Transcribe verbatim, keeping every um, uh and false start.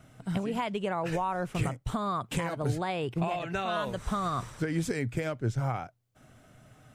And we had to get our water from camp, a pump out of a lake. We oh, had to no. prime the pump. So you're saying camp is hot?